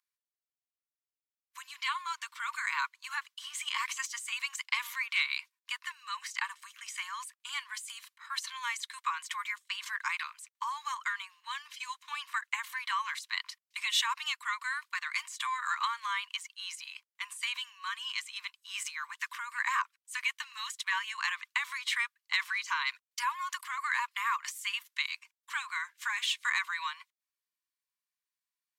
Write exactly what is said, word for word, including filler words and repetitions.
When you download the Kroger app, you have easy access to savings every day. Get the most out of weekly sales and receive personalized coupons toward your favorite items, all while earning one fuel point for every dollar spent. Because shopping at Kroger, whether in-store or online, is easy. And saving money is even easier with the Kroger app. So get the most value out of every trip, every time. Download the Kroger app now to save big. Kroger, fresh for everyone.